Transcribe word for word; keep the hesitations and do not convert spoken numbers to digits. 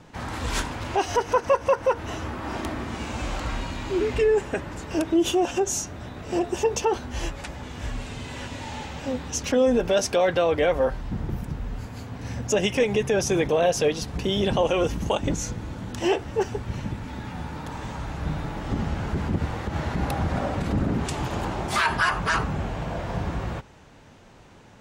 Look at that! Yes! It's truly the best guard dog ever. So he couldn't get to us through the glass, so he just peed all over the place.